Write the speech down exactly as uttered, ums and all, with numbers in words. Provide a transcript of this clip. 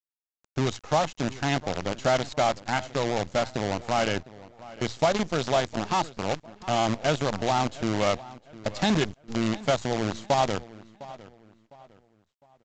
who was crushed and trampled at Travis Scott's Astroworld Festival on Friday, is fighting for his life in the hospital. Um, Ezra Blount, who uh, attended the festival with his father,